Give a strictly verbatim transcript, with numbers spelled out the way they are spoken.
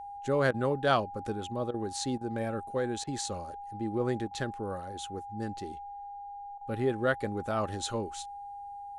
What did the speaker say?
Joe had no doubt but that his mother would see the matter quite as he saw it and be willing to temporize with Minty, but he had reckoned without his host.